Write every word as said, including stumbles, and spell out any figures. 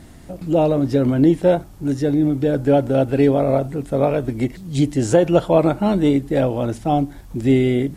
لاړم جرمني ته د جرمني بیا د درې واره دلته راغی د جی ټي زید لخوا نه د افغانستان د